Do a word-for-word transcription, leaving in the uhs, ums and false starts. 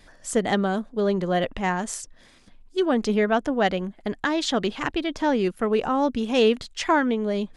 said Emma, willing to let it pass. "You want to hear about the wedding, and I shall be happy to tell you, for we all behaved charmingly."